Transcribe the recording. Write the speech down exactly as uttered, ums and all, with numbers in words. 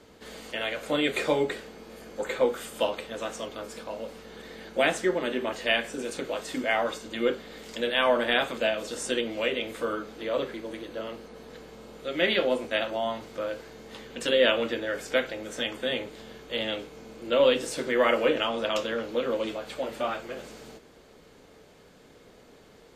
And I got plenty of Coke, or Coke fuck, as I sometimes call it. Last year when I did my taxes, it took like two hours to do it, and an hour and a half of that was just sitting and waiting for the other people to get done. But maybe it wasn't that long, but today I went in there expecting the same thing, and no, they just took me right away, and I was out of there in literally like twenty-five minutes.